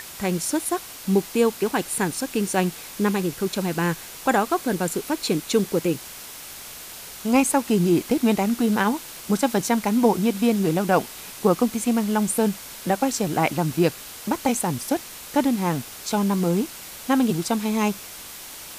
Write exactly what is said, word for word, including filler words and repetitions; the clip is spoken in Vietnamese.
thành xuất sắc mục tiêu kế hoạch sản xuất kinh doanh năm hai nghìn không trăm hai mươi ba, qua đó góp phần vào sự phát triển chung của tỉnh. Ngay sau kỳ nghỉ Tết Nguyên đán Quý Mão, một trăm phần trăm cán bộ, nhân viên, người lao động của công ty xi măng Long Sơn đã quay trở lại làm việc, bắt tay sản xuất các đơn hàng cho năm mới. Năm hai nghìn không trăm hai mươi hai,